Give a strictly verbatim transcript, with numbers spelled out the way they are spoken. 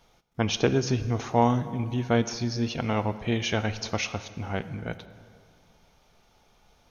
Man stelle sich nur vor, inwieweit sie sich an europäische Rechtsvorschriften halten wird.